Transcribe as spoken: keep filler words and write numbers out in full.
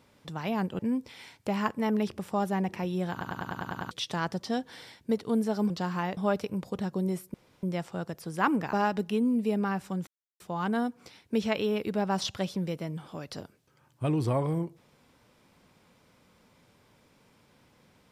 Weyand. Der hat nämlich, bevor seine Karriere startete, mit unserem heutigen Protagonisten in der Folge zusammengearbeitet. Aber beginnen wir mal von vorne. Michael, über was sprechen wir denn heute? Hallo Sarah.